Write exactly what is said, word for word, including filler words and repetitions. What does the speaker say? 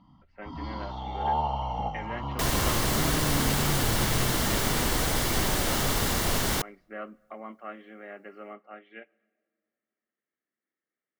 Sen dinlersin böyle. Evden çalışan. Hangisi veya avantajlı veya dezavantajlı